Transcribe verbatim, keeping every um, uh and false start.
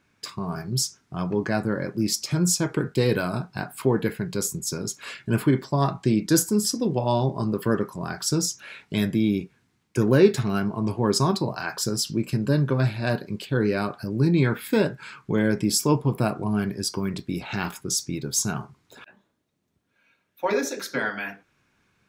times, uh, we'll gather at least ten separate data at four different distances. And if we plot the distance to the wall on the vertical axis and the delay time on the horizontal axis, we can then go ahead and carry out a linear fit where the slope of that line is going to be half the speed of sound. For this experiment,